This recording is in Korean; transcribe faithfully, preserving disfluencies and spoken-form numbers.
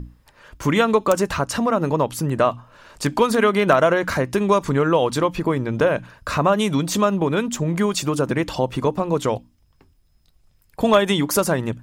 불의한 것까지 다 참으라는 건 없습니다. 집권 세력이 나라를 갈등과 분열로 어지럽히고 있는데 가만히 눈치만 보는 종교 지도자들이 더 비겁한 거죠. 콩아이디 육사사이 님,